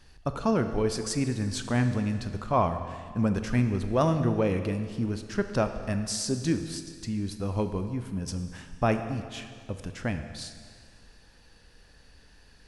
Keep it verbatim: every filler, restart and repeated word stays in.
A colored boy succeeded in scrambling into the car, and when the train was well underway again, he was tripped up and seduced, to use the hobo euphemism, by each of the tramps.